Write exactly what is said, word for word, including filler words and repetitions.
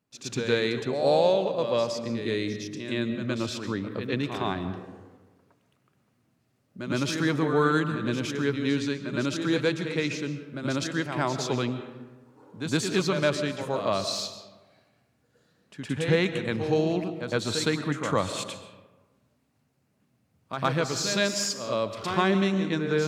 Today, to all of us engaged in ministry of any kind, ministry of the Word, ministry of music, ministry of education, ministry of counseling, this is a message for us to take and hold as a sacred trust. I have a sense of timing in this.